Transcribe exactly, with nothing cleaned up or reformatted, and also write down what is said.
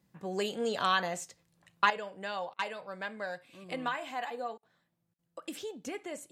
blatantly honest, I don't know, I don't remember. Mm-hmm. In my head, I go, if he did this,